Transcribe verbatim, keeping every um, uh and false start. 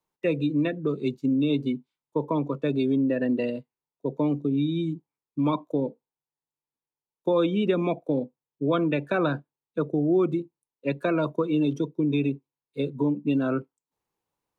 tagi neɗɗo e jinneji ko konko tagi windere nde ko konko yi makko ko yiide makko wonde kala e ko woodi e kala ko ina jokkondiri e gonɗinal